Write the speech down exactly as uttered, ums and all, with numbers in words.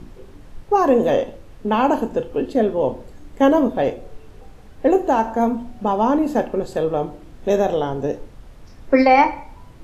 வாருங்கள் நாடகத்திற்குள் செல்வோம். கனவுகள். எழுத்தாக்கம் பவானி சற்குண செல்வம், நெதர்லாந்து. பிள்ளை,